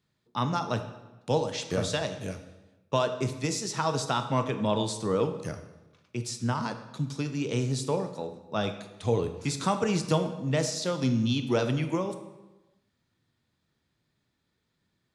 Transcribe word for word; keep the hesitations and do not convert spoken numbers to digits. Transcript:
I'm not like bullish per yeah, se. Yeah. But if this is how the stock market muddles through, yeah. it's not completely ahistorical. Like totally, these companies don't necessarily need revenue growth.